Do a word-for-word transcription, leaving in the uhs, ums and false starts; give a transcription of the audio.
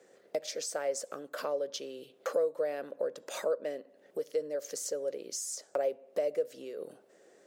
exercise oncology program or department within their facilities. But I beg of you